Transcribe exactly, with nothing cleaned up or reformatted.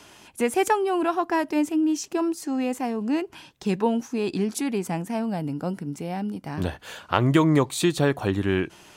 이제 세정용으로 허가된 생리 식염수의 사용은 개봉 후에 일주일 이상 사용하는 건 금지해야 합니다. 네, 안경 역시 잘 관리를